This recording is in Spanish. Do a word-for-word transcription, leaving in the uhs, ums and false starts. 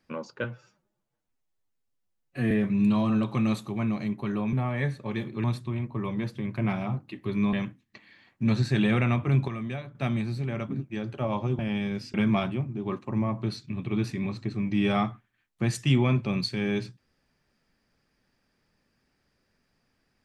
¿Conozcas? Eh, no, no lo conozco. Bueno, en Colombia una vez, ahora no estoy en Colombia, estoy en Canadá, aquí pues no, no se celebra, ¿no? Pero en Colombia también se celebra pues el Día del Trabajo, es cero de mayo. De igual forma, pues nosotros decimos que es un día festivo, entonces